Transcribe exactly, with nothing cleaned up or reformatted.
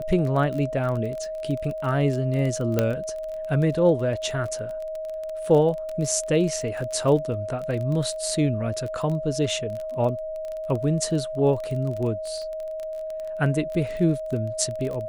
stepping lightly down it, keeping eyes and ears alert amid all their chatter. For Miss Stacy had told them that they must soon write a composition on A Winter's Walk in the Woods, and it behooved them to be